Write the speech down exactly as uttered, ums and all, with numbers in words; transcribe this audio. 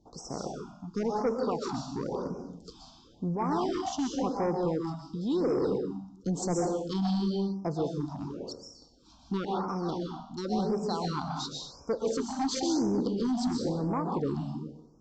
So, I've got a quick question for you. Why should Pepper pick you instead of any of your competitors? Now, I know, that may sound harsh, but it's a question you need to answer in your marketing